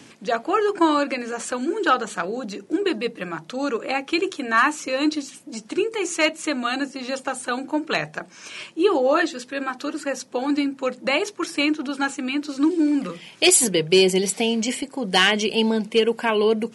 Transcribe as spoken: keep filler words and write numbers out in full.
De acordo com a Organização Mundial da Saúde, um bebê prematuro é aquele que nasce antes de trinta e sete semanas de gestação completa. E hoje, os prematuros respondem por dez por cento dos nascimentos no mundo. Esses bebês, eles têm dificuldade em manter o calor do